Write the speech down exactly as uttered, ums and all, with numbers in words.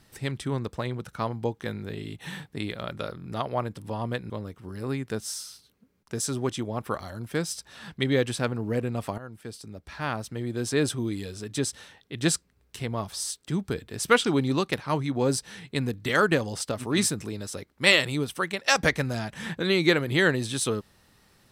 Him too on the plane with the comic book and the the uh, the not wanting to vomit and going like, really? That's this is what you want for Iron Fist? Maybe I just haven't read enough Iron Fist in the past. Maybe this is who he is. It just it just came off stupid, especially when you look at how he was in the Daredevil stuff mm-hmm. recently, and it's like, man, he was freaking epic in that. And then you get him in here, and he's just a